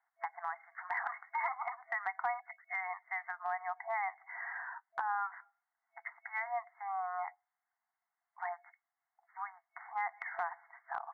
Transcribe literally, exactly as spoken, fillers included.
get the noise from my experience and my clients' experiences as millennial parents of experiencing, like, where you can't trust self.